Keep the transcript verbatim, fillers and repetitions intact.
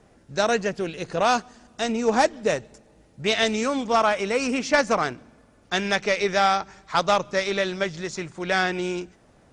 درجة الإكراه أن يهدد بأن ينظر إليه شزرا، أنك إذا حضرت إلى المجلس الفلاني